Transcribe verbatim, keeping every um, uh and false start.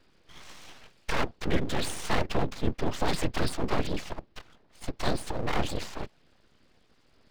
Plus de cinquante-huit pour cent c'est un sondage I F O P. C'est un sondage I F O P.